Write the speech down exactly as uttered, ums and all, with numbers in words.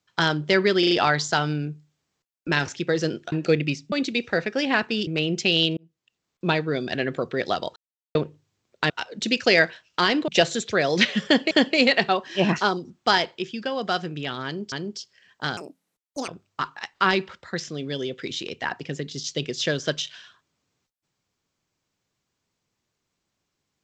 Um, there really are some mousekeepers, and I'm going to be going to be perfectly happy maintain my room at an appropriate level. Don't, I'm, to be clear, I'm just as thrilled, you know. Yeah. Um, but if you go above and beyond, and um, you know, I, I personally really appreciate that, because I just think it shows such